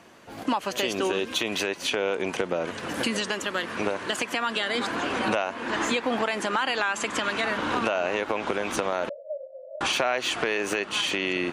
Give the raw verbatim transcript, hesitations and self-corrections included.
Cum a fost testul? cincizeci întrebări. cincizeci de întrebări. Da. La secția maghiară ești? Da. E concurență mare la secția maghiară? Da, e concurență mare. șaisprezece